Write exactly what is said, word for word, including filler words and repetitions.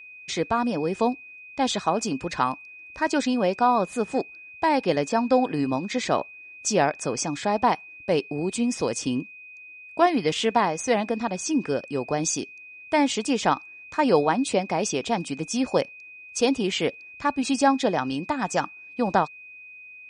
是八面威风，但是好景不长，他就是因为高傲自负，败给了江东吕蒙之手，继而走向衰败，被吴军所擒。关羽的失败虽然跟他的性格有关系，但实际上他有完全改写战局的机会，前提是他必须将这两名大将用到